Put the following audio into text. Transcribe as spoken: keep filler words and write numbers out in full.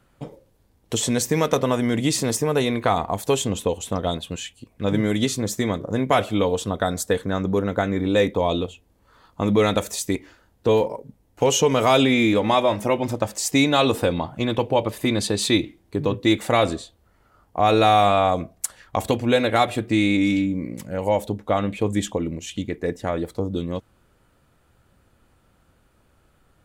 Το συναισθήματα, το να δημιουργήσει συναισθήματα γενικά. Αυτός είναι ο στόχος του να κάνεις μουσική. Να δημιουργήσει συναισθήματα. Δεν υπάρχει λόγος να κάνεις τέχνη αν δεν μπορεί να κάνει relate ο άλλος. Αν δεν μπορεί να ταυτιστεί. Το πόσο μεγάλη ομάδα ανθρώπων θα ταυτιστεί είναι άλλο θέμα. Είναι το που απευθύνεσαι εσύ και το τι εκφράζεις. Αλλά αυτό που λένε κάποιοι ότι εγώ αυτό που κάνω είναι πιο δύσκολη μουσική και τέτοια, γι' αυτό δεν το νιώθω.